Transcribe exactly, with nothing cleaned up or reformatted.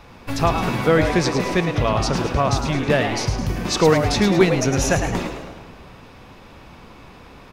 Tough and very physical Finn class over the past few days, scoring two wins in a second.